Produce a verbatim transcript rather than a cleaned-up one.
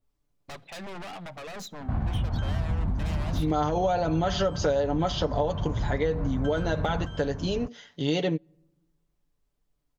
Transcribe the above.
طب حلو بقى، ما خلاص ما بتشرب سجاير والدنيا ماشية. ما هو لما اشرب س... لما اشرب او ادخل في الحاجات دي وانا بعد ال تلاتين، غير